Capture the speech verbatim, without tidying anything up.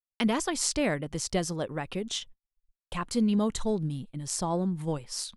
And as I stared at this desolate wreckage, Captain Nemo told me in a solemn voice,